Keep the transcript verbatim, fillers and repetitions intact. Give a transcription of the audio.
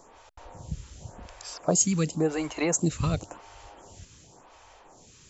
Спасибо тебе за интересный факт.